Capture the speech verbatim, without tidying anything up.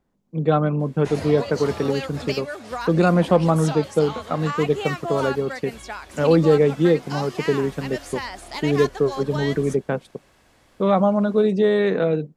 গ্রামের মধ্যে হয়তো দুই এক টা করে Well, they টেলিভিশন were ছিল। they were তো rocking গ্রামে সব মানুষ দেখতো। Birkenstocks though. আমি তো I দেখতাম can't pull ছোটবেলায় যে off হচ্ছে Birkenstocks আ ওই জায়গায় anymore. গিয়ে তোমার Oh হচ্ছে yeah, টেলিভিশন I'm দেখতো, obsessed. And I TV got দেখতো, the ওই little যে মুভি-টুভি ones. দেখে আসতো। তো আমার মনে করি যে আ